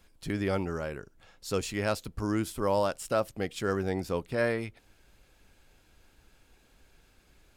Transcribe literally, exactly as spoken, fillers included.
to the underwriter. So she has to peruse through all that stuff, make sure everything's okay.